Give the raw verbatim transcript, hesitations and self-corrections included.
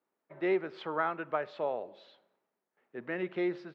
David surrounded by Sauls. In many cases,